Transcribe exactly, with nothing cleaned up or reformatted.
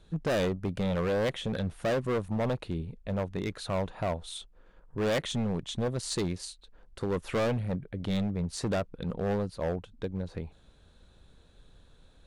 They began a reaction in favour of monarchy and of the exiled house, reaction which never ceased till the throne had again been set up in all its old dignity.